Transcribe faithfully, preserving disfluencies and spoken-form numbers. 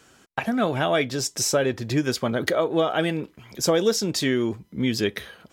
I don't know how I just decided to do this one. Well, I mean, so I listen to music